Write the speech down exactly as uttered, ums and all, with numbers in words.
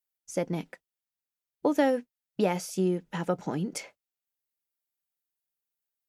said Nick. Although, yes, you have a point.